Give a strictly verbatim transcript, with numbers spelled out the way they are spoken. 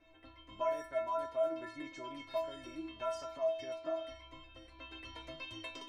बड़े पैमाने पर बिजली चोरी पकड़ ली, दस अफराद गिरफ्तार।